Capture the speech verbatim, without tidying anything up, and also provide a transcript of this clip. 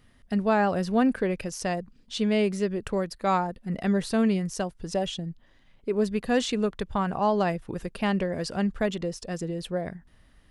And while, as one critic has said, she may exhibit towards God an Emersonian self-possession, it was because she looked upon all life with a candor as unprejudiced as it is rare.